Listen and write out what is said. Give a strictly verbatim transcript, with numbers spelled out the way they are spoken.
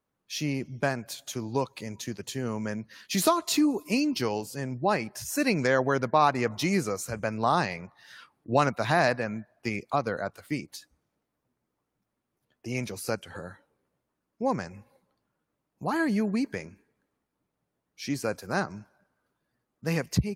She bent to look into the tomb, and she saw two angels in white sitting there where the body of Jesus had been lying, one at the head and the other at the feet. The angel said to her, "Woman, why are you weeping?" She said to them, "They have taken